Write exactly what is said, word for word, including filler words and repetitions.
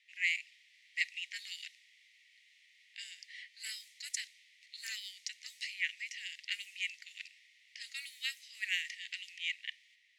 แรงแบบนี้ตลอดเออเราก็จะเราจะต้องพยายามให้เธออารมณ์เย็นก่อนเธอก็รู้ว่าพอเวลาเธออารมณ์เย็นอะ